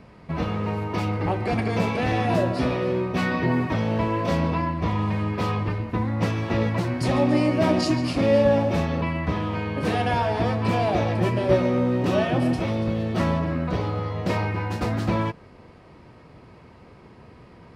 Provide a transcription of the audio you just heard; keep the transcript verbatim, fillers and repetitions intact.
I'm gonna go to bed. Tell me that you care, and then I woke up in the left.